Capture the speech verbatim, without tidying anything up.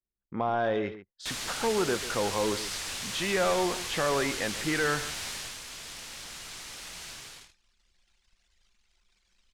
my superlative co-hosts, Gio, Charlie, and Peter.